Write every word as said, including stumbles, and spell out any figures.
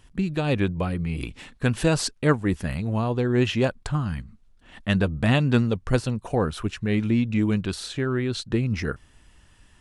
Be guided by me, confess everything while there is yet time, and abandon the present course which may lead you into serious danger.